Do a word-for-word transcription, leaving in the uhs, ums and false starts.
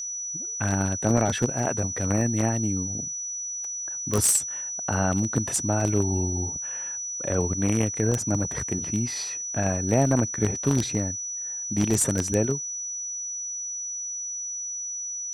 آه تامر عاشور اقدم كمان يعني و... بص، آه ممكن تسمع له اغنيه كده اسمها ما تختلفيش. آه لا انا ما كرهتوش يعني، دي لسه نازله له.